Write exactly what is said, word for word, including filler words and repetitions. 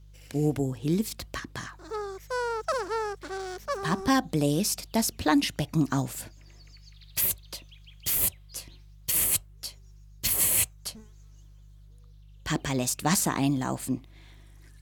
Bobo hilft Papa. Papa bläst das Planschbecken auf. Pft, pft, pft, pft. Papa lässt Wasser einlaufen.